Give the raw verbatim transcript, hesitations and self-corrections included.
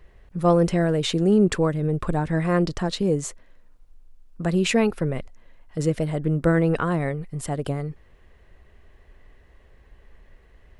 Involuntarily she leaned toward him and put out her hand to touch his, but he shrank from it, as if it had been burning iron, and said again,